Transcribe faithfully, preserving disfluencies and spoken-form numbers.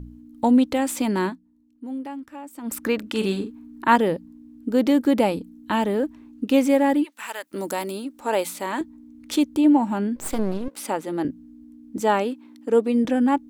अमिताभ सेनआ मुंदांखा संस्कृतगिरि आरो गोदो गोदाय आरो गेजेरारि भारत मुगानि फरायसा क्षिति म'हन सेननि फिसाजोमोन, जाय रबिन्द्रनाथ